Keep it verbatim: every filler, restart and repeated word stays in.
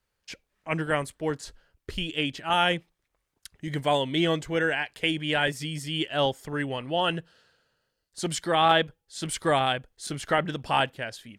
Underground Sports P H I. You can follow me on Twitter at K B I Z Z L three one one. Subscribe, subscribe, subscribe to the podcast feed.